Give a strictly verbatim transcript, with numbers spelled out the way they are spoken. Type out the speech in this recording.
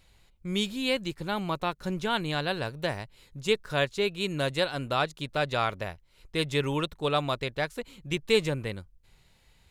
मिगी एह् दिक्खना मता खंझाने आह्‌ला लगदा ऐ जे खर्चे गी नजरअंदाज कीता जा 'रदा ऐ ते जरूरत कोला मते टैक्स दित्ते जंदे न।